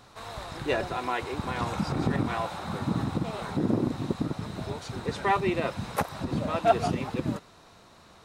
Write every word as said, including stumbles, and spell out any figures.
Yeah, it's, I'm like eight miles, six or eight miles from there. It's probably the, it's probably the same difference.